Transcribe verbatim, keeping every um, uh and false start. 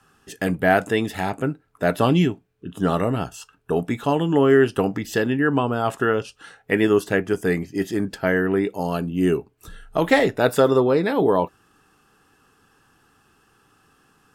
and bad things happen, that's on you. It's not on us. Don't be calling lawyers. Don't be sending your mom after us. Any of those types of things. It's entirely on you. Okay, that's out of the way now. We're all